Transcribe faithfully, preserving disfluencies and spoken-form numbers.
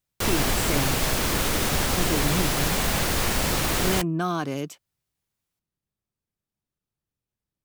Pete said. Lynn nodded.